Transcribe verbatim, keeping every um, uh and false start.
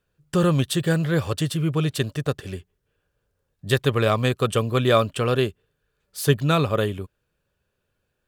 ଉତ୍ତର ମିଚିଗାନରେ ହଜିଯିବି ବୋଲି ଚିନ୍ତିତ ଥିଲି, ଯେତେବେଳେ ଆମେ ଏକ ଜଙ୍ଗଲିଆ ଅଞ୍ଚଳରେ ସିଗ୍ନାଲ ହରାଇଲୁ।